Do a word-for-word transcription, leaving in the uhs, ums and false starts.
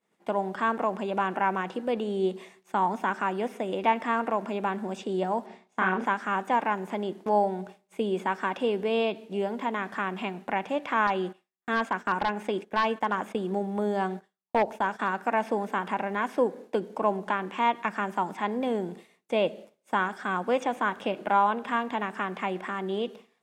ตรงข้ามโรงพยาบาลรามาธิบดีสองสาขายศเสด้านข้างโรงพยาบาลหัวเฉียวสามสาขาจรัญสนิทวงศ์สี่สาขาเทเวศเยื้องธนาคารแห่งประเทศไทยห้าสาขารังสิตใกล้ตลาดสี่มุมเมืองหกสาขากระทรวงสาธารณสุขตึกกรมการแพทย์อาคารสองชั้นหนึ่งเจ็ดสาขาเวชศาสตร์เขตร้อนข้างธนาคารไทยพาณิชย์